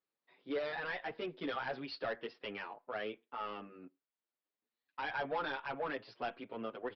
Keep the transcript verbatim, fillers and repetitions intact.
Yeah, and I, I think, you know, as we start this thing out, right, um, I, I want to I want to just let people know that we're